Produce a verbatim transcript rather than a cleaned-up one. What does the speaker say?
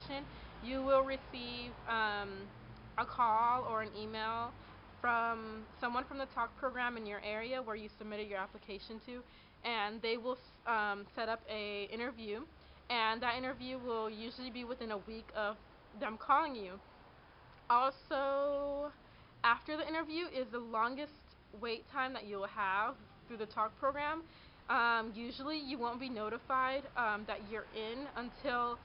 you will receive um, a call or an email from someone from the TALK program in your area where you submitted your application to, and they will um, set up a interview, and that interview will usually be within a week of them calling you. Also, after the interview is the longest wait time that you will have through the TALK program. Um, usually you won't be notified um, that you're in until